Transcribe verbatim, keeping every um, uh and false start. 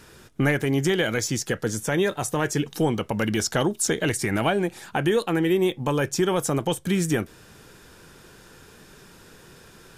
На этой неделе российский оппозиционер, основатель Фонда по борьбе с коррупцией Алексей Навальный объявил о намерении баллотироваться на пост президента.